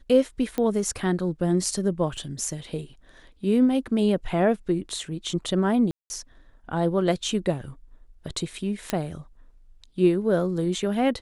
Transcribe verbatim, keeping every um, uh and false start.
"If before this candle burns to the bottom," said he, "you make me a pair of boots reaching to my knees, I will let you go. But if you fail, you will lose your head."